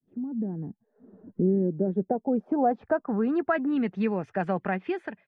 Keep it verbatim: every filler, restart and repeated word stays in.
чемодана. «Э, даже такой силач, как вы, не поднимет его», — сказал профессор